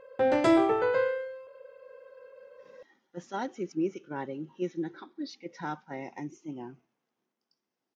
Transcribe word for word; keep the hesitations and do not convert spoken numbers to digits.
Besides his music writing, he is an accomplished guitar player and singer.